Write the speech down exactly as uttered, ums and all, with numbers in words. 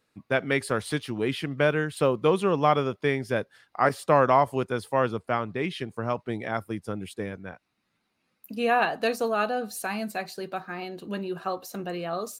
that makes our situation better. So those are a lot of the things that I start off with as far as a foundation for helping athletes understand that. Yeah, there's a lot of science actually behind when you help somebody else.